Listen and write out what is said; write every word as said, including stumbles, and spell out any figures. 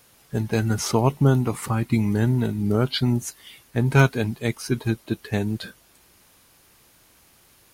And an assortment of fighting men and merchants entered and exited the tent.